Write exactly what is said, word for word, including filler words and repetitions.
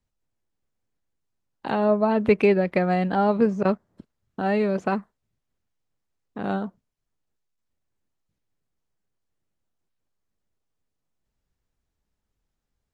اه بعد كده كمان، اه بالظبط. ايوه صح. اه.